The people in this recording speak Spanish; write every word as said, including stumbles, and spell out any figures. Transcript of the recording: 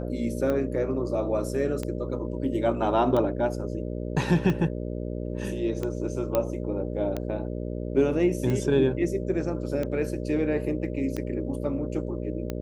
y saben caer unos aguaceros que toca por poco y llegar nadando a la casa, así. Sí, eso es, eso es básico de acá, ajá. Pero de ahí sí, ¿En serio? es interesante, o sea, me parece chévere. Hay gente que dice que le gusta mucho porque